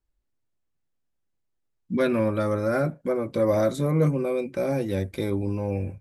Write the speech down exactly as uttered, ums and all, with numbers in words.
Bueno, la verdad, bueno, trabajar solo es una ventaja ya que uno